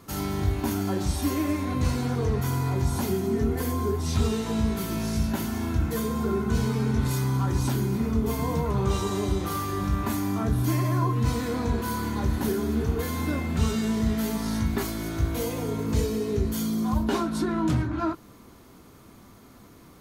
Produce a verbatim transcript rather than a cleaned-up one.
I see you, I see you in the trees, in the leaves, I see you all. I feel you, I feel you in the breeze, in me, I'll put you in the